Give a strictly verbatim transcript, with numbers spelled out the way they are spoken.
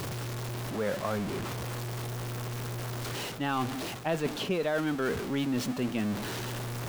Where are you? Now, as a kid, I remember reading this and thinking,